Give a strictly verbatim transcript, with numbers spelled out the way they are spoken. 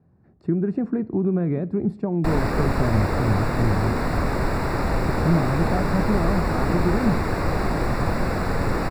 지금 들으신 플릿 우드맥의 드림스 정도 맞습니다. 정말 아주 따뜻하고요. 아이들은